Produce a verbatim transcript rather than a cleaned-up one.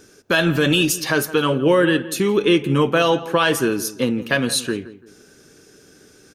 Benveniste has been awarded two Ig Nobel Prizes in chemistry.